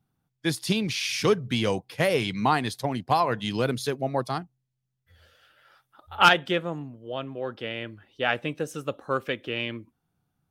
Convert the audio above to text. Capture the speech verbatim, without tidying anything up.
this team should be okay, minus Tony Pollard. Do you let him sit one more time? I'd give him one more game. Yeah, I think this is the perfect game